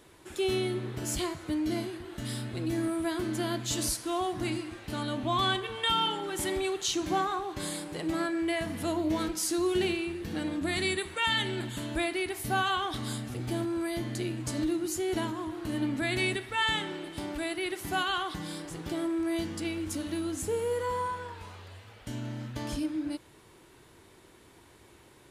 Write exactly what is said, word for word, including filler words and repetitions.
It's happening when you're around. I just go weak. All I want to know is a mutual. Then I never want to leave. And I'm ready to run, ready to fall. Think I'm ready to lose it all. And I'm ready to run, ready to fall. Think I'm ready to lose it all. Keep me